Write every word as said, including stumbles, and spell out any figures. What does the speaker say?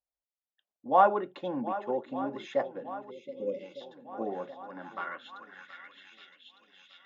Why would a king be talking with a shepherd? Boy asked, bored and embarrassed.